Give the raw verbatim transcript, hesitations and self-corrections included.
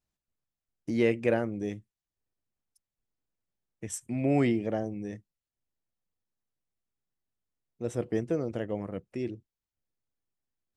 Y es grande, es muy grande. La serpiente no entra como reptil.